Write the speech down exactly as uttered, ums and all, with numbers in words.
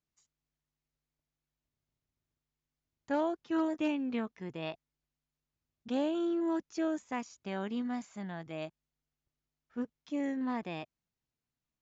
東京電力で原因を調査しておりますので、復旧まで